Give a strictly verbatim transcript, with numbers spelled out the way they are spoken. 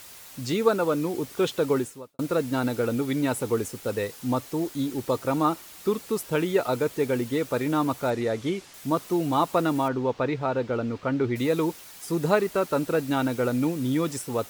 ಜೀವನವನ್ನು ಉತ್ಕೃಷ್ಟಗೊಳಿಸುವ ತಂತ್ರಜ್ಞಾನಗಳನ್ನು ವಿನ್ಯಾಸಗೊಳಿಸುತ್ತದೆ ಮತ್ತು ಈ ಉಪಕ್ರಮ ತುರ್ತು ಸ್ಥಳೀಯ ಅಗತ್ಯಗಳಿಗೆ ಪರಿಣಾಮಕಾರಿಯಾಗಿ ಮತ್ತು ಮಾಪನ ಮಾಡುವ ಪರಿಹಾರಗಳನ್ನು ಕಂಡುಹಿಡಿಯಲು ಸುಧಾರಿತ ತಂತ್ರಜ್ಞಾನಗಳನ್ನು ನಿಯೋಜಿಸುವತ್ತ